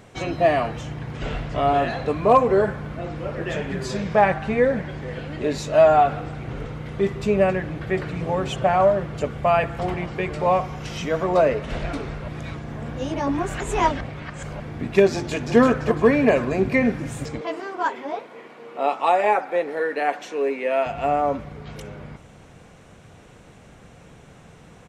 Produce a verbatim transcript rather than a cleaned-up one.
pounds. Uh, the motor, which you can see back here, is uh, fifteen fifty horsepower. It's a five forty big block Chevrolet. Because it's a dirt Cabrina, Lincoln. Have you ever got hurt? Uh, I have been hurt, actually. Uh, um,